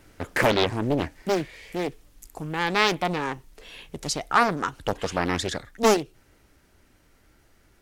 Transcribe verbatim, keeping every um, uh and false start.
Olikohan minä? Niin, niin. Kun mä näin tänään, että se Alma... Tottosvainaan sisar. Niin.